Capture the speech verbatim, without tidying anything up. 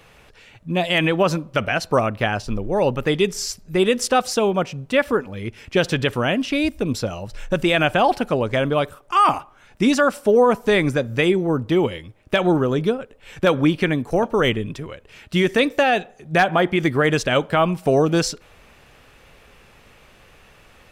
And it wasn't the best broadcast in the world, but they did they did stuff so much differently just to differentiate themselves that the N F L took a look at it and be like, ah, these are four things that they were doing that were really good, that we can incorporate into it. Do you think that that might be the greatest outcome for this